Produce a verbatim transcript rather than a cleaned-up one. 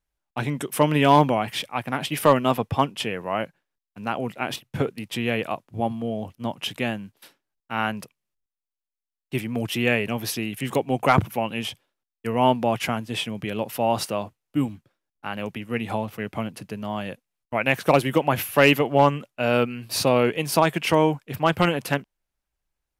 I can from the armbar. I, I can actually throw another punch here, right? And that would actually put the G A up one more notch again, and give you more G A. And obviously, if you've got more grab advantage, your armbar transition will be a lot faster. Boom, and it will be really hard for your opponent to deny it. Right, next, guys, we've got my favorite one. Um, so inside control, if my opponent attempts